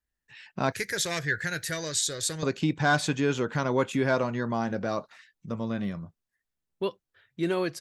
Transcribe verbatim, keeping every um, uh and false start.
Uh, kick us off here. Kind of tell us uh, some of the key passages or kind of what you had on your mind about the millennium. Well, you know, it's